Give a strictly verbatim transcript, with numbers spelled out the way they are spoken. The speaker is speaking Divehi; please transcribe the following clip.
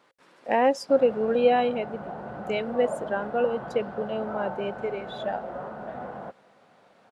އައިސް ހުރި ރުޅިއާއި ހެދި ދެންވެސް ރަނގަޅު އެއްޗެއް ބުނެވުމާ ދޭތެރޭ ޝާ